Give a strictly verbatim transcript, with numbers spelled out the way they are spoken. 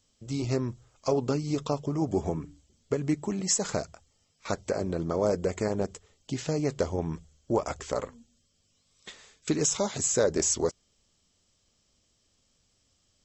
ديهم أو ضيق قلوبهم، بل بكل سخاء، حتى أن المواد كانت كفايتهم وأكثر. في الإصحاح السادس